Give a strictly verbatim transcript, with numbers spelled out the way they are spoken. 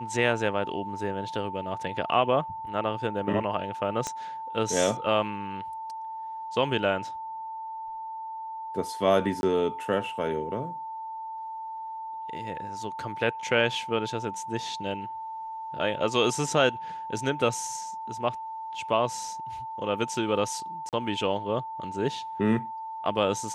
sehr, sehr weit oben sehen, wenn ich darüber nachdenke. Aber ein anderer Film, der mir hm. auch noch eingefallen ist, ist ja. ähm, Zombieland. Das war diese Trash-Reihe, oder? So komplett Trash würde ich das jetzt nicht nennen. Also es ist halt, es nimmt das, es macht Spaß oder Witze über das Zombie-Genre an sich, hm. aber es ist